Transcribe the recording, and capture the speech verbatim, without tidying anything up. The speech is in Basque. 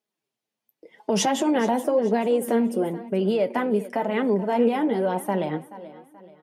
Osasun arazo ugari izan zuen, begietan, bizkarrean, urdailean edo azalean.